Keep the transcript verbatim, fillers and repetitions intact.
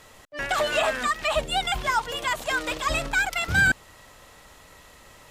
¡Caliéntate! ¡Tienes la obligación de calentarme más!